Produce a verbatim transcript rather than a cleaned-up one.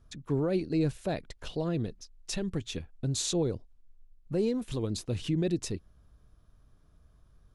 greatly affect climate, temperature, and soil. They influence the humidity,